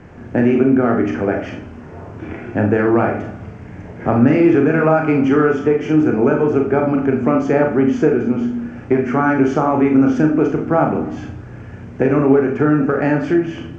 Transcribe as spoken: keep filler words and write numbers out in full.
and even garbage collection. And they're right. A maze of interlocking jurisdictions and levels of government confronts average citizens in trying to solve even the simplest of problems. They don't know where to turn for answers.